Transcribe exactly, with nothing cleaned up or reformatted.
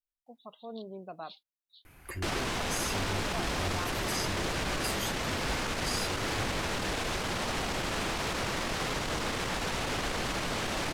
ก็ขอโทษจริงๆแต่แบบ